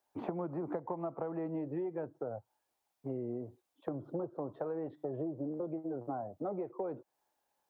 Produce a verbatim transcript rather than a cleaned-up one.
чему, в каком направлении двигаться и в чем смысл человеческой жизни, многие не знают. Многие ходят